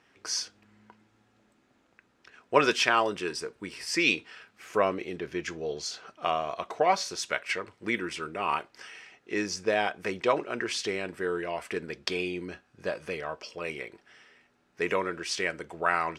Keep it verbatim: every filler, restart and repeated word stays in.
One of the challenges that we see from individuals uh, across the spectrum, leaders or not, is that they don't understand very often the game that they are playing. They don't understand the ground